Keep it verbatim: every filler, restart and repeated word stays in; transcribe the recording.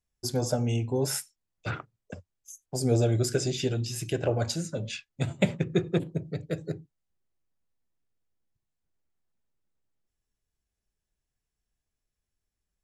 Os meus amigos, os meus amigos que assistiram disse que é traumatizante.